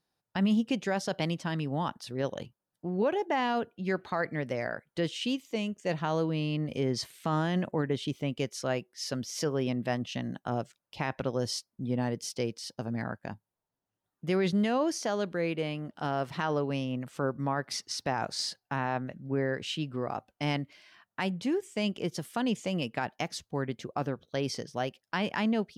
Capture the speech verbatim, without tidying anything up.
I mean, he could dress up anytime he wants, really. What about your partner there? Does she think that Halloween is fun, or does she think it's like some silly invention of capitalist United States of America? There was no celebrating of Halloween for Mark's spouse, um, where she grew up. And I do think it's a funny thing. It got exported to other places. Like I, I know